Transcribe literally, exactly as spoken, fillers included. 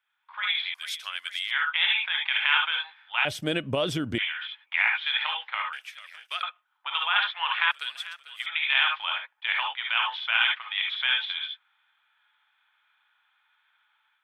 Crazy this time of the year. Anything can happen. Last minute buzzer beaters, gaps in health coverage. But when the last one happens, you need Aflac to help you bounce back from the expenses.